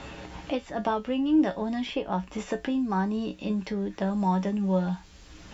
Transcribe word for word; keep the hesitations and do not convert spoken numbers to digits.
it's about bringing the ownership of disciplined money into the modern world